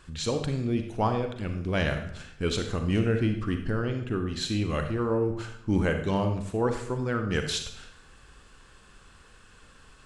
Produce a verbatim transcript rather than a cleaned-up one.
Exultingly quiet and glad is a community preparing to receive a hero who had gone forth from their midst